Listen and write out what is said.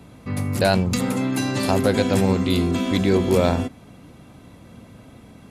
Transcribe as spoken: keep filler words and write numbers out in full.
Dan sampai ketemu di video gua